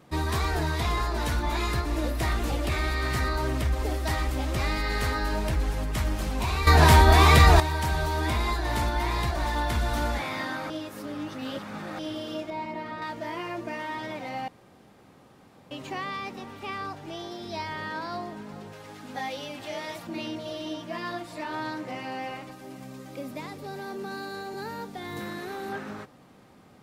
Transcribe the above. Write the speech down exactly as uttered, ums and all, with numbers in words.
Tried to count me out, but you just made me grow stronger, 'cause that's what I'm